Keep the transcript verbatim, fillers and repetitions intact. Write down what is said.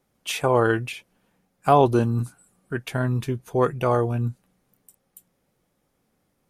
charge, "Alden" returned to Port Darwin.